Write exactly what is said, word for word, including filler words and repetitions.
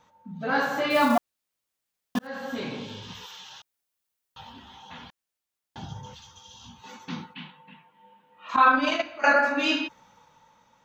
दृश्य या दृश्य हमें पृथ्वी